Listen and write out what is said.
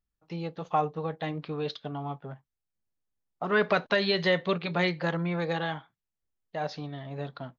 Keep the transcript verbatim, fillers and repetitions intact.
आती है तो फालतू का टाइम क्यों वेस्ट करना वहां पे। और भाई पता ही है जयपुर की भाई गर्मी वगैरह क्या सीन है इधर का।